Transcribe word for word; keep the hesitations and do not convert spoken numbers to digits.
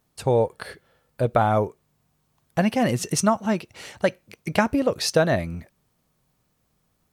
talk about, and again, it's it's not like like Gabby looks stunning.